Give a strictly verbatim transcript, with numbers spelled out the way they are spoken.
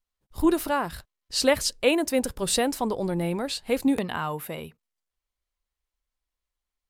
Goede vraag. Slechts eenentwintig procent van de ondernemers heeft nu een A O V.